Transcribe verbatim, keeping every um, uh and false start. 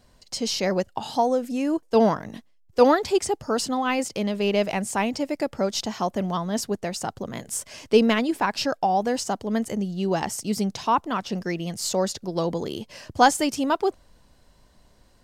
to share with all of you, Thorne. Thorne takes a personalized, innovative, and scientific approach to health and wellness with their supplements. They manufacture all their supplements in the U S using top-notch ingredients sourced globally. Plus, they team up with